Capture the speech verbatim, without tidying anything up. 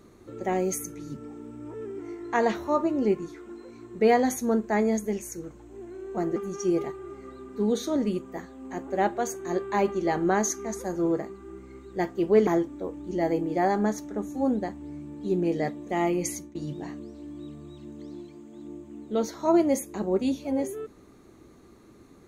traes vivo. A la joven le dijo, ve a las montañas del sur. Cuando dijera, tú solita atrapas al águila más cazadora, la que vuela alto y la de mirada más profunda, y me la traes viva. Los jóvenes aborígenes